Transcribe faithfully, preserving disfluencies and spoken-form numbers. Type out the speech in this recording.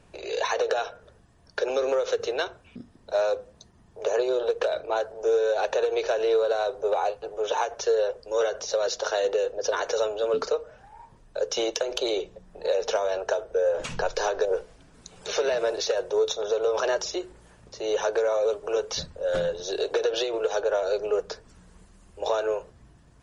حدقة كن مرمرة فتنا دحريو لك ما بأكاديميكالي ولا ببعض مهارات سواء استخايد مثلا عتقم زملكتو تي تنكي تراوين كاب كاب تهاجر بفلا من أشياء دوت نزلوا مخناتي تي هاجر أغلوت قدب زي ولا هاجر أغلوت مخانو